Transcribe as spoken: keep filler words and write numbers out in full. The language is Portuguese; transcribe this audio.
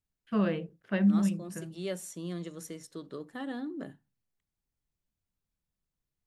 Foi, foi Nossa, muito. consegui assim onde você estudou, caramba.